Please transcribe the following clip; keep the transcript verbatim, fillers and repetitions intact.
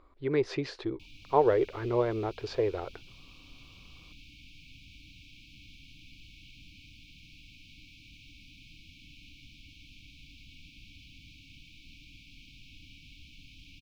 You may cease to. All right, I know I am not to say that.